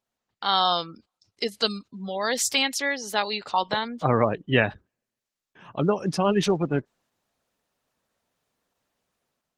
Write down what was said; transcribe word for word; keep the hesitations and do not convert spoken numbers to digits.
Um, is the Morris dancers, is that what you called them? All right, yeah. I'm not entirely sure whether